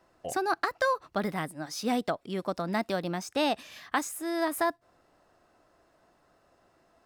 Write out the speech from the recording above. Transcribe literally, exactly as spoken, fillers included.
その後ボルダーズの試合ということになっておりまして、明日明後日